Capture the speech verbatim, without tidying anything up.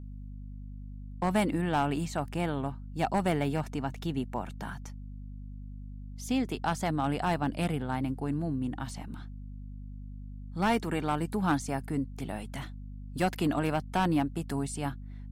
Oven yllä oli iso kello ja ovelle johtivat kiviportaat. Silti asema oli aivan erilainen kuin mummin asema. Laiturilla oli tuhansia kynttilöitä. Jotkin olivat tanjan pituisia,